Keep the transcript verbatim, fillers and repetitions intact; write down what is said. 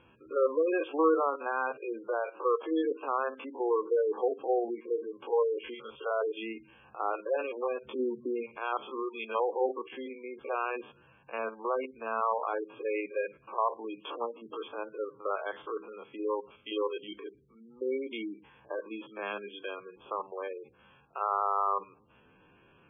The latest word on that is that for a period of time, people were very hopeful we could employ a treatment strategy. Uh, then it went to being absolutely no hope of treating these guys. And right now, I'd say that probably twenty percent of uh, experts in the field feel that you could maybe at least manage them in some way. Um,